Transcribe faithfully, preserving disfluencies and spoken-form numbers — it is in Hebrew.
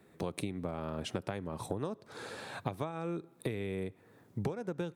פרקים בשנתיים האחרונות, אבל בוא נדבר